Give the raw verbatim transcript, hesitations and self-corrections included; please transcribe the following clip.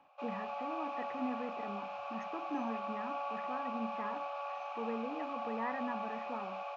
І Гатило таки не витримав. Наступного ж дня послав гінця, повели його болярина Борислава.